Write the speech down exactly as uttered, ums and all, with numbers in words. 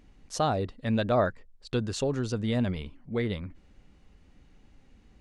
Outside, in the dark, stood the soldiers of the enemy, waiting.